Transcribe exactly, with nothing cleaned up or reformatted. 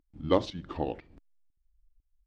Lassie Cod.